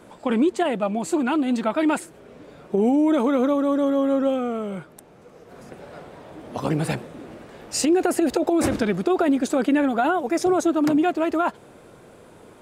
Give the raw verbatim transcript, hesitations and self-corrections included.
これ見ちゃえばもうすぐ何のエンジンか分かります。ほらほらほらほらほらほらほらほら、分かりません。新型スイフトコンセプトで舞踏会に行く人が気になるのが、お化粧直しのためのミラーとライトが